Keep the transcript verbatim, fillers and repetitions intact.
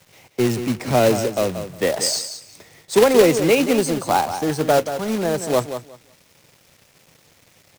is because of this. So anyways, Nathan is in class. There's about twenty minutes left